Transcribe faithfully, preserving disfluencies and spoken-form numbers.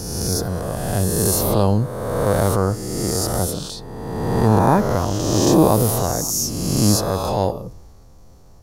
and is flown wherever he is present. In the background, two other flags. These are called